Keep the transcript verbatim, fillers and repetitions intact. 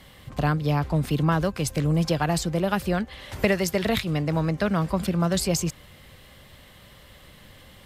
Trump ya ha confirmado que este lunes llegará su delegación, pero desde el régimen de momento no han confirmado si asistirá.